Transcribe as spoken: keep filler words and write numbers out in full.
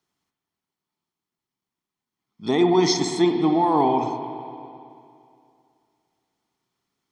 They wish to sink the world